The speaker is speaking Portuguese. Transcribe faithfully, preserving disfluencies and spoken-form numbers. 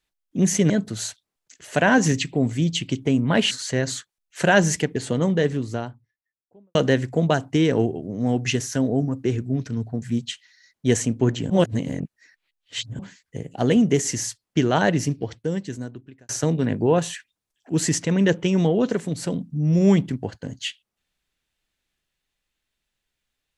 ensinamentos, frases de convite que têm mais sucesso, frases que a pessoa não deve usar, como ela deve combater uma objeção ou uma pergunta no convite, e assim por diante. É, além desses pilares importantes na duplicação do negócio, o sistema ainda tem uma outra função muito importante.